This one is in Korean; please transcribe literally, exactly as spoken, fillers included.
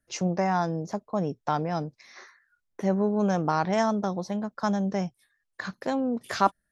중대한 사건이 있다면 대부분은 말해야 한다고 생각하는데 가끔 갑